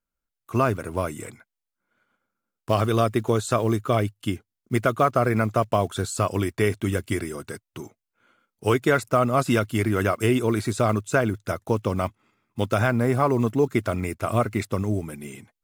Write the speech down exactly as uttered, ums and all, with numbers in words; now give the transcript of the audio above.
Cliver vaieni. Pahvilaatikoissa oli kaikki, mitä Katarinan tapauksessa oli tehty ja kirjoitettu. Oikeastaan asiakirjoja ei olisi saanut säilyttää kotona, mutta hän ei halunnut lukita niitä arkiston uumeniin.